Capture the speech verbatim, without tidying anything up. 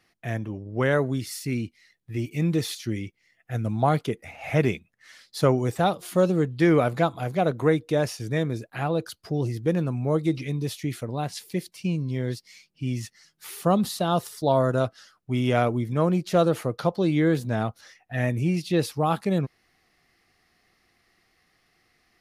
and where we see the industry and the market heading. So without further ado, I've got I've got a great guest. His name is Alex Poole. He's been in the mortgage industry for the last fifteen years. He's from South Florida. We uh, we've known each other for a couple of years now, and he's just rocking and